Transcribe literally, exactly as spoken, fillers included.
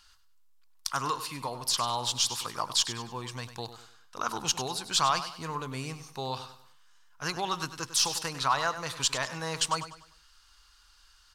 I had a little few go with trials and stuff like that with schoolboys, mate, but the level was good, it was high, you know what I mean? But I think one of the, the tough things I had, Mick, was getting there, because my